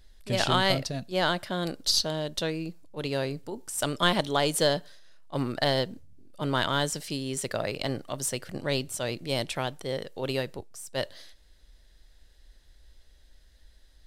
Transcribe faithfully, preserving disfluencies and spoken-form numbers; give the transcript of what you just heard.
consume yeah, I, content? Yeah, I can't uh, do audio books. Um, I had laser on uh, on my eyes a few years ago and obviously couldn't read, so, yeah, tried the audio books. But